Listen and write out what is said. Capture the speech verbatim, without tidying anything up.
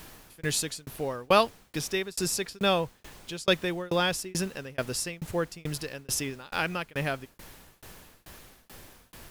Finished six and four. Well, Gustavus is six and zero, just like they were last season, and they have the same four teams to end the season. I'm not going to have the